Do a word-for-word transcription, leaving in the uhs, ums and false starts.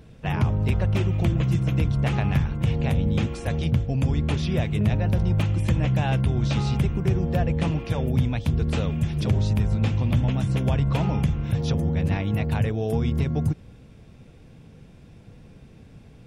出かける口実できたかな。買いに行く先思い腰上げながらに僕背中後押ししてくれる誰かも今日今一つ調子出ずにこのまま座り込む。しょうがないな彼を置いて僕